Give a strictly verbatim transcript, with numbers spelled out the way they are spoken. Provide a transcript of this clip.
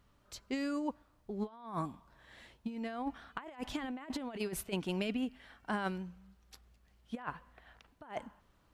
too long. You know, I, I can't imagine what he was thinking. Maybe, um, yeah, but